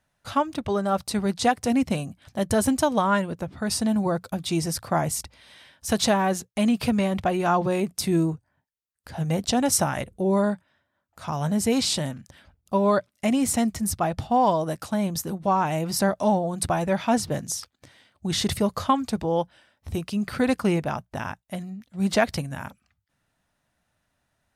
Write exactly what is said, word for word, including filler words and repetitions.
comfortable enough to reject anything that doesn't align with the person and work of Jesus Christ, such as any command by Yahweh to commit genocide or colonization, or any sentence by Paul that claims that wives are owned by their husbands. We should feel comfortable thinking critically about that and rejecting that.